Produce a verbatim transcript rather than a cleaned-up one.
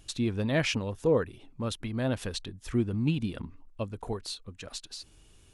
The of the national authority must be manifested through the medium of the courts of justice.